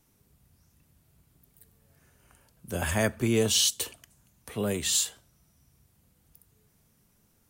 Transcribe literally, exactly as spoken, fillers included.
The happiest place.